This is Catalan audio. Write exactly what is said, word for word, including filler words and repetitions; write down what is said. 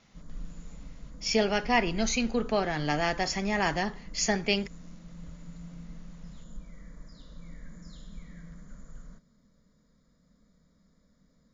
Si el becari no s'incorpora en la data assenyalada, s'entén que